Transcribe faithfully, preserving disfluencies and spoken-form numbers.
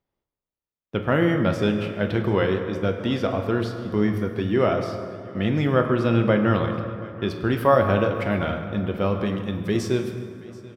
The primary message I took away is that these authors believe that the U S, mainly represented by Neuralink, is pretty far ahead of China in developing invasive